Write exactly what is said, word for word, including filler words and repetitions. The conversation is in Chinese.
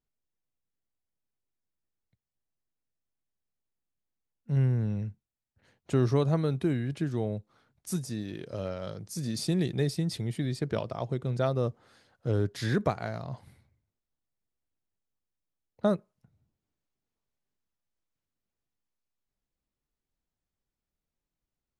嗯，就是说他们对于这种自己呃自己心里内心情绪的一些表达会更加的呃直白啊。那